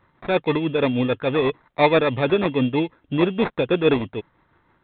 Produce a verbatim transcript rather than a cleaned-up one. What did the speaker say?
ಕೊಡುವುದರ ಮೂಲಕವೇ ಅವರ ಭಜನೆಗೊಂದು ನಿರ್ದಿಷ್ಟತೆ ದೊರೆಯಿತು.